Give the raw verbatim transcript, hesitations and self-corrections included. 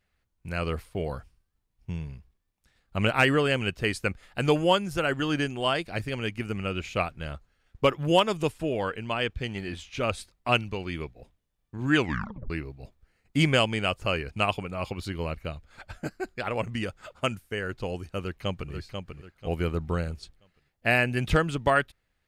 Now they're four. Hmm. I'm gonna, I really am going to taste them. And the ones that I really didn't like, I think I'm going to give them another shot now. But one of the four, in my opinion, is just unbelievable. Really unbelievable. Email me and I'll tell you. Nachum at nachum segal dot com. I don't want to be unfair to all the other companies, other company, all the other brands. And in terms of Bart,